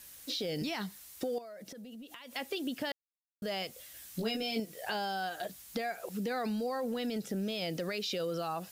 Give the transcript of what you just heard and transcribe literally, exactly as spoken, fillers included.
Yeah. For to be, I, I think because that women, uh, there there are more women to men. The ratio is off.